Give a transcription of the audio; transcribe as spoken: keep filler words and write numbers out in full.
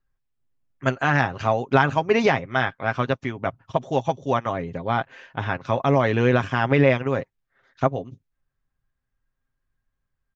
มันอาหารเขาร้านเขาไม่ได้ใหญ่มากร้านเขาจะฟิลแบบครอบครัวครอบครัวหน่อยแต่ว่าอาหารเขาอร่อยเลยราคาไม่แรงด้วยครับผม